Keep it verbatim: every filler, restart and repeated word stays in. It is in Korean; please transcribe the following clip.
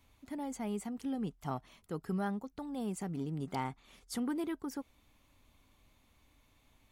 터널 사이 삼 킬로미터, 또 금왕 꽃동네에서 밀립니다. 중부내륙고속